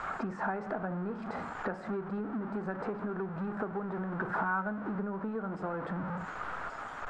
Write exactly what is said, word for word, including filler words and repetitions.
Dies heißt aber nicht, dass wir die mit dieser Technologie verbundenen Gefahren ignorieren sollten.